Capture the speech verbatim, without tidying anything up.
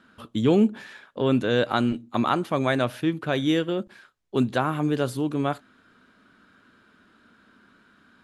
jung und äh, an, am Anfang meiner Filmkarriere. Und da haben wir das so gemacht,